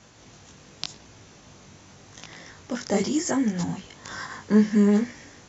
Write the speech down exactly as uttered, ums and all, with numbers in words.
повтори за мной. Угу.